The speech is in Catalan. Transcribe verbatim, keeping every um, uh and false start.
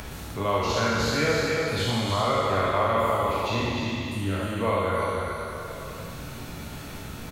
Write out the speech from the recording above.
L'ausència és un mal que apaga forts xics i aviva el gat.